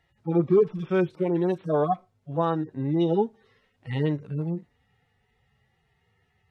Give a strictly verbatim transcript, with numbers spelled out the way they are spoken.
Well, we're good for the first twenty minutes. We're up one nil. And